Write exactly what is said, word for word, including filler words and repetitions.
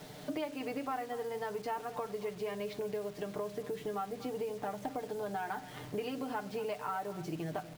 പൂർത്തിയാക്കി വിധി പറയുന്നതിൽ നിന്ന് വിചാരണ കോടതി ജഡ്ജി അന്വേഷണ ഉദ്യോഗസ്ഥരും പ്രോസിക്യൂഷനും അതിജീവിതയും തടസ്സപ്പെടുത്തുന്നുവെന്നാണ് ദിലീപ് ഹർജിയിലെ ആരോപിച്ചിരിക്കുന്നത്.